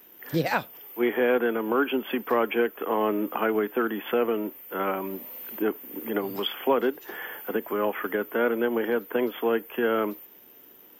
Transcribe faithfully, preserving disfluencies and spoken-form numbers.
Yeah. We had an emergency project on Highway thirty-seven um, that, you know, was flooded. I think we all forget that. And then we had things like um,